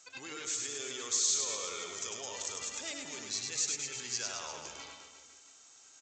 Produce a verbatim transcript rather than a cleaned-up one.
We will fill your soul with the warmth of penguins nestling in the blizzard.